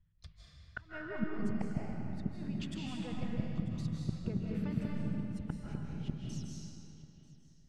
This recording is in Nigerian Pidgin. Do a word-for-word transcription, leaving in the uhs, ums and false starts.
Reach two hundred degrees, get different